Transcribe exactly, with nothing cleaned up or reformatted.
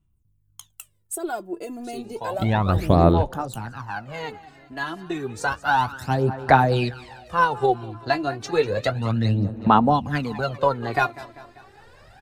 สลับบุเอมเมนที่อะไรอย่างฟาลข้าวสารอาหารแห้งน้ำดื่มสะอาดไข่ไก่ผ้าห่มและเงินช่วยเหลือจำนวนหนึ่งมามอบให้ในเบื้องต้นนะครับ